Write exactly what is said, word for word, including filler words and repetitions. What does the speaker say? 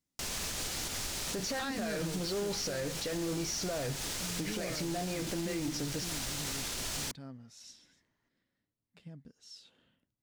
The tempo was also generally slow, reflecting many of the moods of the Thomas campus.